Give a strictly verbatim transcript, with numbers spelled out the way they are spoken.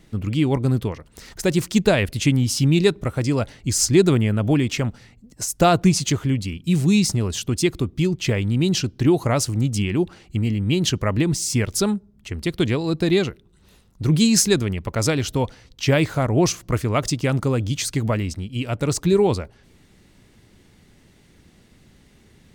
на другие органы тоже. Кстати, в Китае в течение семи лет проходило исследование на более чем ста тысячах людей, и выяснилось, что те, кто пил чай не меньше трех раз в неделю, имели меньше проблем с сердцем, чем те, кто делал это реже. Другие исследования показали, что чай хорош в профилактике онкологических болезней и атеросклероза.